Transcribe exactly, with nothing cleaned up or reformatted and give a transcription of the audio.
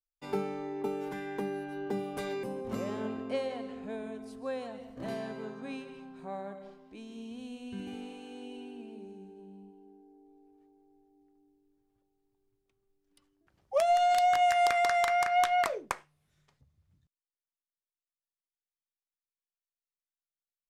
And it hurts with every heartbeat.